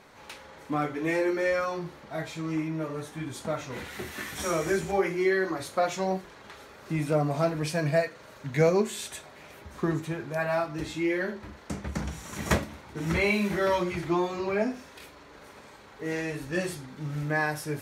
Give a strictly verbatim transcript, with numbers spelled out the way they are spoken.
my banana mail. Actually, no, let's do the special. So this boy here, my special, he's um, one hundred percent het ghost. Proved that out this year. The main girl he's going with is this massive